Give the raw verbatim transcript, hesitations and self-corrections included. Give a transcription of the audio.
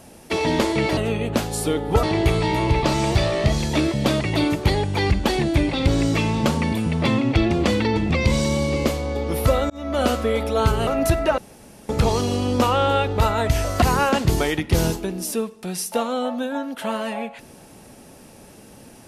ศึกวันฟังมาปีกลายมันจะดังคนมากมายท่านไม่ได้เกิดเป็นซุปเปอร์สตาร์เหมือนใคร